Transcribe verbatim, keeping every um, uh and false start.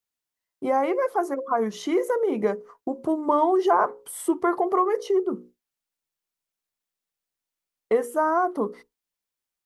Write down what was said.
E aí vai fazer o raio-x, amiga, o pulmão já super comprometido. Exato.